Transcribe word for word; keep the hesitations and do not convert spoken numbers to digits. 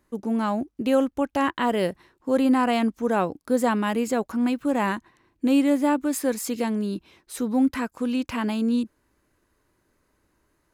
रुगुङाव देउलप'टा आरो हरिनारायणपुरआव गोजामारि जावखांनायफोरा नैरोजा बोसोर सिगांनि सुबुं थाखुलि थानायनि